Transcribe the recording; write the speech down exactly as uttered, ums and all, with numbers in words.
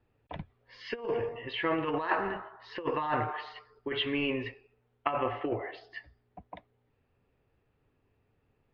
Sylvan is from the Latin sylvanus, which means of a forest.